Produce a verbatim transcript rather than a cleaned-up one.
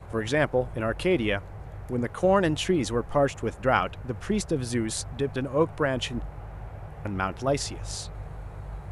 For example, in Arcadia, when the corn and trees were parched with drought, the priest of Zeus dipped an oak branch in on Mount Lycaeus.